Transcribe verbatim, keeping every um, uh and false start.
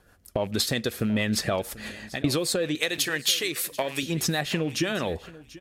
of the Centre for Men's Health, and he's also the editor-in-chief of the International Journal.